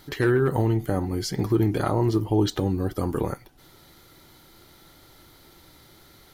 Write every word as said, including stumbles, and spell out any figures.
terrier-owning families, including the Allans of Holystone, Northumberland.